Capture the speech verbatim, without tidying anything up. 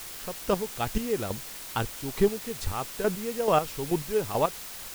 সপ্তাহ কাটিয়ে এলাম আর চোখে মুখে ঝাঁপটা দিয়ে যাওয়া সমুদ্রের হাওয়া